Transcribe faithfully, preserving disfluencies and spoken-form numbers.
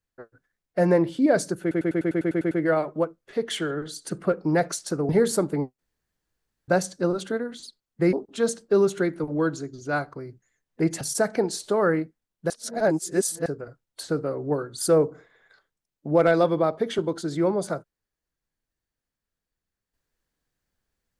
And then he has to figure, figure out what pictures to put next to the. Here's something. Best illustrators, they don't just illustrate the words exactly. They tell a second story that sense is to the to the words. So what I love about picture books is you almost have